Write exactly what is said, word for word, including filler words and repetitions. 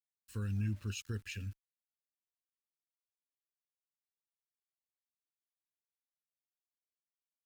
for a new prescription.